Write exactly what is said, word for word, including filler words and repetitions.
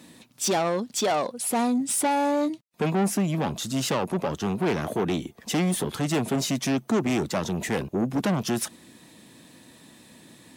九九三三。本公司以往之绩效不保证未来获利，且与所推荐分析之个别有价证券无不当之